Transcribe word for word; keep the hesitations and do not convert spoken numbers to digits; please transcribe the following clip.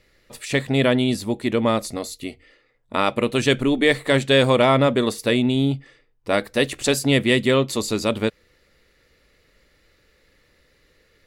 všechny ranní zvuky domácnosti. A protože průběh každého rána byl stejný, tak teď přesně věděl, co se za dveře